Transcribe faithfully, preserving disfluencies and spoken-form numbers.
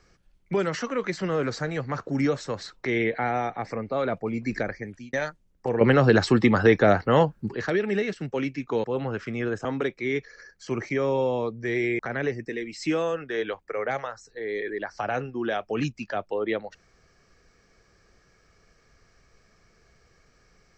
Bueno, yo creo que es uno de los años más curiosos que ha afrontado la política argentina, por lo menos de las últimas décadas, ¿no? Javier Milei es un político, podemos definir de ese hombre, que surgió de canales de televisión, de los programas eh, de la farándula política, podríamos